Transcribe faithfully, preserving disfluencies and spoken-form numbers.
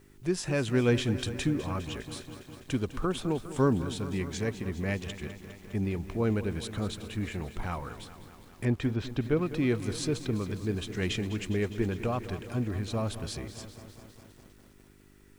This has relation to two objects: to the personal firmness of the executive magistrate in the employment of his constitutional powers, and to the stability of the system of administration which may have been adopted under his auspices.